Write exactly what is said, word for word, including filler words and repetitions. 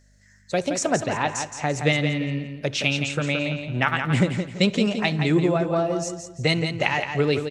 So I think so I some, think of some of that has been, been a change, change for me, not thinking I knew who I was, then that really